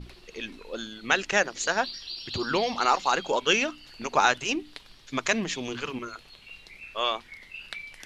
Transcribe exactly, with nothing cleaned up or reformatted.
ال- الملكه نفسها بتقول لهم انا ارفع عليكم قضيه انكم قاعدين في مكان مش من غير ما. اه.